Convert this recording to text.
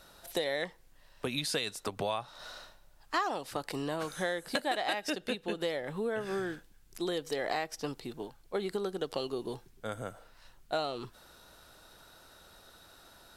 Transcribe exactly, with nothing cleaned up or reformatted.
there. But you say it's Dubois. I don't fucking know, Kirk. You gotta ask the people there. Whoever lived there, ask them people. Or you can look it up on Google. Uh-huh. Um,